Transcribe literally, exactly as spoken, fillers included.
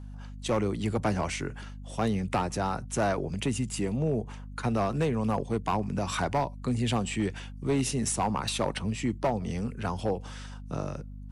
交流一个半小时。欢迎大家在我们这期节目看到内容呢，我会把我们的海报更新上去，微信扫码小程序报名，然后呃